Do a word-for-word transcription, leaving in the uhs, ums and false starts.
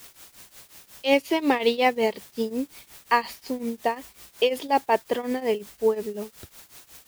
S. María Bertín Assunta es la patrona del pueblo.